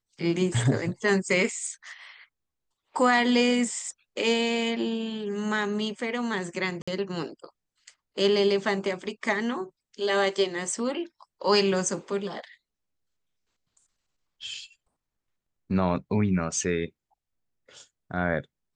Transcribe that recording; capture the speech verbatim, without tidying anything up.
Listo. Entonces, ¿cuál es el mamífero más grande del mundo? ¿El elefante africano, la ballena azul o el oso polar? No, uy, no sé. A ver.